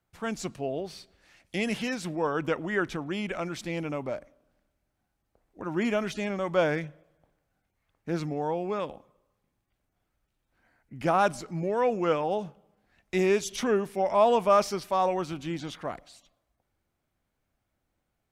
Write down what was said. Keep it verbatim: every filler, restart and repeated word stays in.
principles in his word that we are to read, understand, and obey. We're to read, understand, and obey his moral will. God's moral will is true for all of us as followers of Jesus Christ.